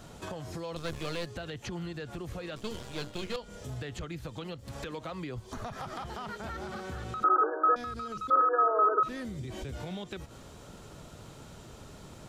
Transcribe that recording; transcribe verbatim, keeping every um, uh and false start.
con flor de violeta, de chutney, de trufa y de atún. Y el tuyo, de chorizo, coño, te lo cambio. En el estudio, Bertín. Dice, ¿cómo te